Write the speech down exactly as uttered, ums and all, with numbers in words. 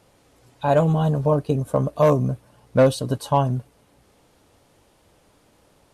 I don't mind working from home most of the time.